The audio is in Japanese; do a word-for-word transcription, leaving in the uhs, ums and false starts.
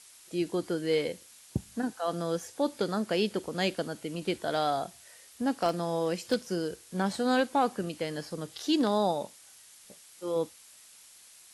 っていうことで、なんかあの、スポットなんかいいとこないかなって見てたら、なんかあの、一つ、ナショナルパークみたいな、その木の、えっと、